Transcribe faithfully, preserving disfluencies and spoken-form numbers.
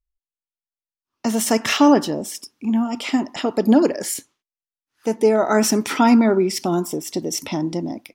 As a psychologist, you know, I can't help but notice that there are some primary responses to this pandemic.